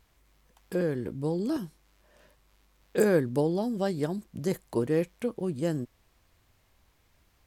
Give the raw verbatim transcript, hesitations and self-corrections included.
Ølbolle. Ølbollene var jevnt dekorerte og gjennomsiktige.